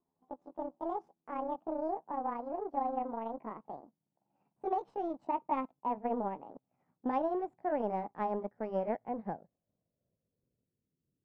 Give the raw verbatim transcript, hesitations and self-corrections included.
which you can finish on your commute or while you enjoy your morning coffee. So make sure you check back every morning. My name is Karina. I am the creator and host.